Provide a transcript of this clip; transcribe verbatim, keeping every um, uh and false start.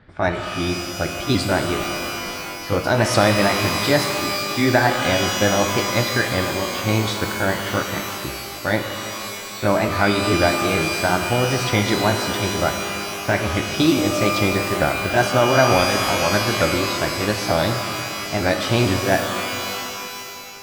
find a key, like P is not used. So it's unassigned, and I can just do that, and then I'll hit enter, and it will change the current shortcut key, right? So, and how you do that is, um, we'll just change it once and change it back. So I can hit P and say change it to dot, but that's not what I wanted. I wanted the W, so I hit assign, and that changes that